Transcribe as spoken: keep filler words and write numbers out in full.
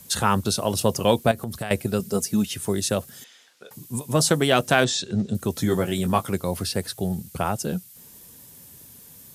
schaamtes, alles wat er ook bij komt kijken, dat, dat hield je voor jezelf. Was er bij jou thuis een, een cultuur waarin je makkelijk over seks kon praten?